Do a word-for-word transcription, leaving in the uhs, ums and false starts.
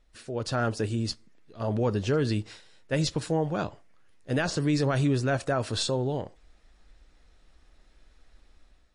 four times that he's um, wore the jersey, that he's performed well. And that's the reason why he was left out for so long.